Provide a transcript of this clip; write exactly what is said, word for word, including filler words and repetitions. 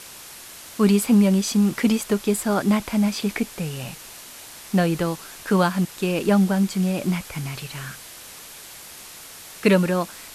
우리 생명이신 그리스도께서 나타나실 그때에 너희도 그와 함께 영광 중에 나타나리라. 그러므로